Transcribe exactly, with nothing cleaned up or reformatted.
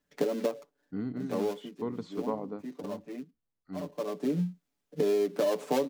الكلام ده. اللي هو مش في كل الصداع تلفزيون ده. في قناتين اه مم. قناتين آه، كأطفال